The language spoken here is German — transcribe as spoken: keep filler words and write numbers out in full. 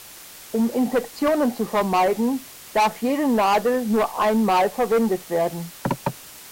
Um Infektionen zu vermeiden, darf jede Nadel nur einmal verwendet werden.